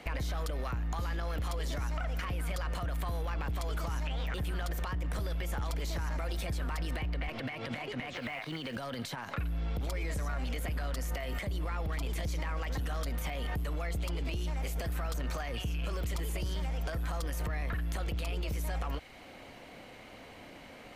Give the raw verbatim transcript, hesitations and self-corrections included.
got a shoulder walk. All I know in Poe is drop. High as hell, I pulled a forward walk by four o'clock. If you know the spot, then pull up, it's an open shot. Brody catching bodies back to back to back to back to back to back. He need a golden chop. Warriors around me, this ain't Golden State. Cuddy Raw running, touch it down like he Golden Tate. The worst thing to be is stuck frozen place. Pull up to the scene, up, pull and spray. Told the gang if it's up, I want